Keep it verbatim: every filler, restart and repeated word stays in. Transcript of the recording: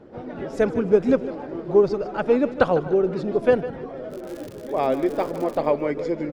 simple beeg lépp góor a affaire yëpp taxaw góor a gis ñu ko fenn. waaw li tax moo taxaw mooy gisatuñ